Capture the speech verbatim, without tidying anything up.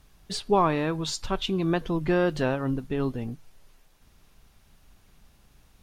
This wire was touching a metal girder on the building.